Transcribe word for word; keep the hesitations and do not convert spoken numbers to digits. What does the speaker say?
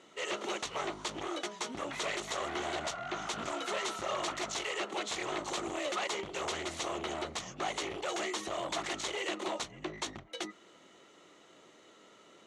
Não fez sonhar, não fez só que tire depois de um coroe, mas ainda é sonhar, mas ainda é só que tire depois.